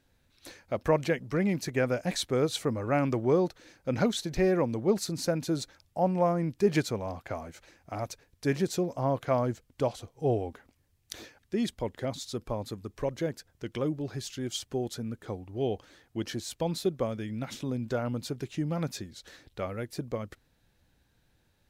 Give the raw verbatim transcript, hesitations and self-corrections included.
A project bringing together experts from around the world and hosted here on the Wilson Centre's online digital archive at digital archive dot org. These podcasts are part of the project The Global History of Sport in the Cold War, which is sponsored by the National Endowment of the Humanities, directed by